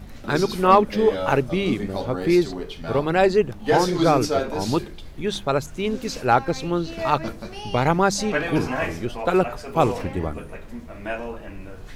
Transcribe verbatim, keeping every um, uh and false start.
امیُک ناو چھُ عربی محفظ رومنائزڈ ہونزال پٮ۪ٹھ آمُت یُس فلسطین کِس علاقس منٛز اکھ بارہماسی کُل یُس تلخ پھل چھُ دِوان۔